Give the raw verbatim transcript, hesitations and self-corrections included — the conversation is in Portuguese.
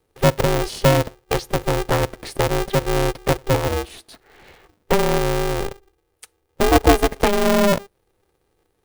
para preencher esta vontade que está dentro de mim de partilhar isto. Um, uma coisa que tenho